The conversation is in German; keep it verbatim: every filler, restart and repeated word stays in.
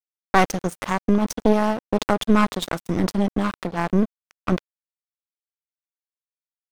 Weiteres Kartenmaterial wird automatisch aus dem Internet nachgeladen